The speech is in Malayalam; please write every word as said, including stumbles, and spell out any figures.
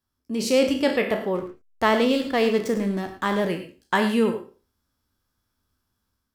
നിഷേധിക്കപ്പെട്ടപ്പോൾ തലയിൽ കൈവച്ച് നിന്ന് അലറി, അയ്യോ.